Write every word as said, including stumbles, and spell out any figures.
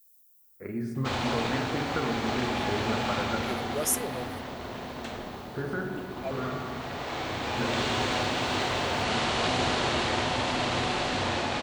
Es no, dos mil quince a dos mil dieciséis me parece. ¿Lo jugaste o no? Sí, sí, Ah, bueno. jugué. Sí.